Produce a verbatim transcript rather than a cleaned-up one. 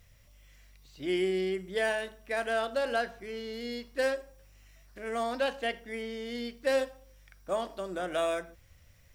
Si bien qu'à l'heure de la fuite, l'onde à sa cuite, quand on dialogue,